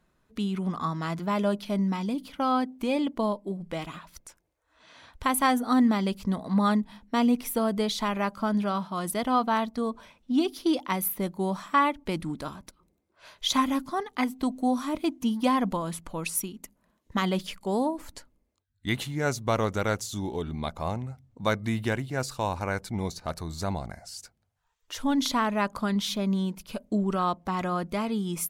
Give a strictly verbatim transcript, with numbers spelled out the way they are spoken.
بیرون آمد ولکن ملک را دل با او برفت. پس از آن ملک نعمان ملک زاده شرکان را حاضر آورد و یکی از سه گوهر بدو داد. شرکان از دو گوهر دیگر باز پرسید. ملک گفت یکی از برادرت ذوالمکان و دیگری از خواهرت نزهت الزمان است. چون شرکان شنید که او را برادری است